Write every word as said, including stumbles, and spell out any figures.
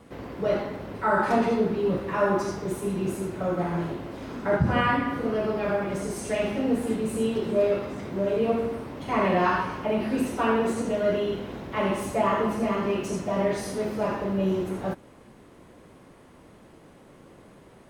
what our country would be without the C B C programming. Our plan for the Liberal government is to strengthen the C B C Radio, Radio Canada and increase funding stability and expand its mandate to better reflect the needs of